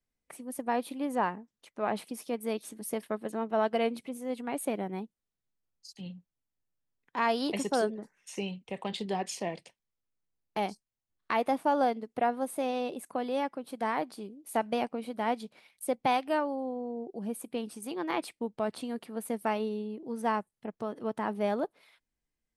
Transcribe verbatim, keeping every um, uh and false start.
se você vai utilizar. Tipo, eu acho que isso quer dizer que se você for fazer uma vela grande, precisa de mais cera, né? Sim. Aí Aí tá você precisa, falando, sim, ter a quantidade certa. é. Aí tá falando, pra você escolher a quantidade, saber a quantidade, você pega o, o recipientezinho, né? Tipo, o potinho que você vai usar pra po- botar a vela.